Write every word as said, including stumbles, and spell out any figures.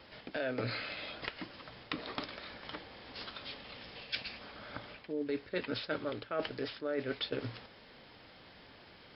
um, we'll be putting something on top of this later to